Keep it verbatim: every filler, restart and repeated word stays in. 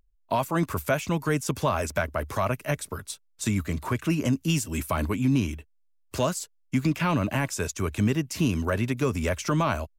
Offering professional-grade supplies backed by product experts so you can quickly and easily find what you need. Plus, you can count on access to a committed team ready to go the extra mile